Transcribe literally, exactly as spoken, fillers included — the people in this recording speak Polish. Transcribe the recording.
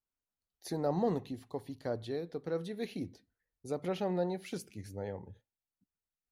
Cynamonki w Coffee Cadzie to prawdziwy hit. Zapraszam na nie wszystkich znajomych.